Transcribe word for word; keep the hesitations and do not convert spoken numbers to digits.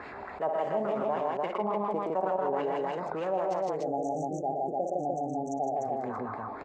La tarda normal és com un objecte regular, l'estura de la xarxa de la